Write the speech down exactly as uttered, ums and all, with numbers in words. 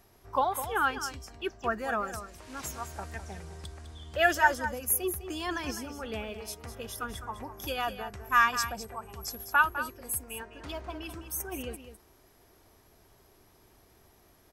confiante e poderosa na sua própria pele. Eu já ajudei centenas de mulheres com questões como queda, caspa recorrente, falta de crescimento e até mesmo psoríase.